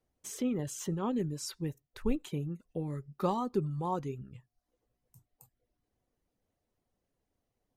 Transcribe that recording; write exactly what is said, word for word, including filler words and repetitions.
seen as synonymous with twinking or god-modding.